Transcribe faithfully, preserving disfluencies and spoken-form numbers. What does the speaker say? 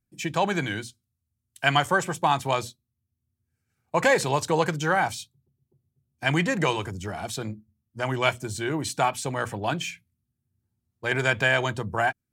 she told me the news, and my first response was, okay, so let's go look at the giraffes. And we did go look at the giraffes, and then we left the zoo. We stopped somewhere for lunch. Later that day, I went to Brad.